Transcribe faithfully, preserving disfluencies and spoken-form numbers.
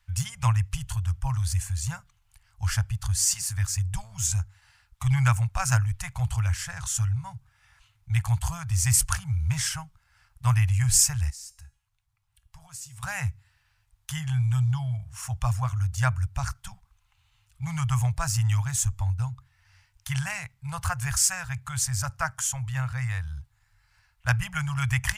dit dans l'épître de Paul aux Éphésiens, au chapitre six, verset douze, que nous n'avons pas à lutter contre la chair seulement, mais contre des esprits méchants dans les lieux célestes. Pour aussi vrai qu'il ne nous faut pas voir le diable partout, nous ne devons pas ignorer cependant qu'il est notre adversaire et que ses attaques sont bien réelles. La Bible nous le décrit